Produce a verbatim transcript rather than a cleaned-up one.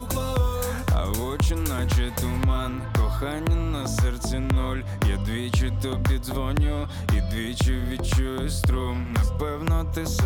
А в очі наче туман, кохання на серці нуль. Я двічі тобі дзвоню і двічі відчую струм. Напевно ти